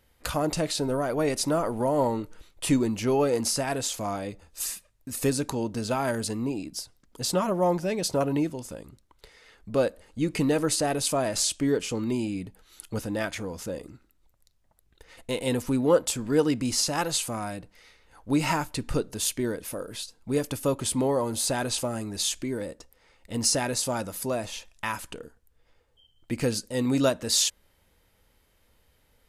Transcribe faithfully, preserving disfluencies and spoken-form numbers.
context in the right way, it's not wrong to enjoy and satisfy f- physical desires and needs. It's not a wrong thing. It's not an evil thing. But you can never satisfy a spiritual need with a natural thing. And, and if we want to really be satisfied, we have to put the Spirit first. We have to focus more on satisfying the Spirit and satisfy the flesh after. Because, and we let this